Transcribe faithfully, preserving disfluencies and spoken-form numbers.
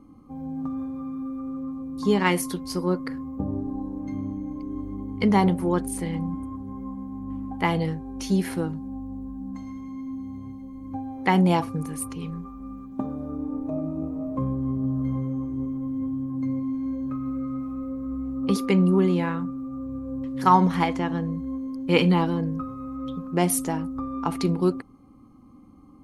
Hier reist du zurück in deine Wurzeln, deine Tiefe, dein Nervensystem. Ich bin Julia, Raumhalterin, Erinnerin, Wester auf dem Rücken